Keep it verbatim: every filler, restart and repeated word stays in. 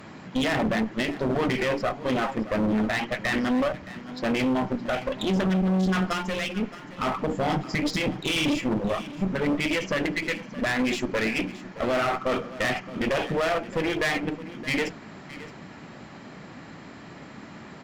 दिया है बैंक में, तो वो डिटेल्स आपको यहाँ फिल करनी है। बैंक का tan number, surname of inspector, ये सब इन्फॉर्मेशन आप कहाँ से लाएंगे? आपको फॉर्म सिक्सटीन ए इशू हुआ, मतलब इंटीरियर सर्टिफिकेट बैंक इशू करेगी। अगर आपका टैक्स डिडक्ट हुआ है फिर भी बैंक टीडीएस